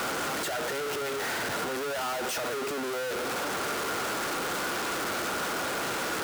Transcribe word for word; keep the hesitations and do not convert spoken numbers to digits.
चाहते हैं कि मुझे आज शॉपिंग के लिए